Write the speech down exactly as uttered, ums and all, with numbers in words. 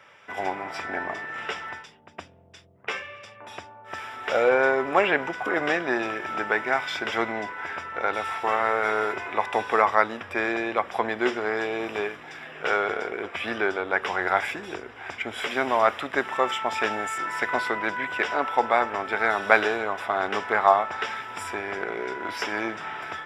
Grand moment cinéma. Euh, moi j'ai beaucoup aimé les, les bagarres chez John Woo. À la fois euh, leur temporalité, leur premier degré, les, euh, et puis le, la, la chorégraphie. Je me souviens dans À toute épreuve, je pense qu'il y a une séquence au début qui est improbable, on dirait un ballet, enfin un opéra. C'est... Euh,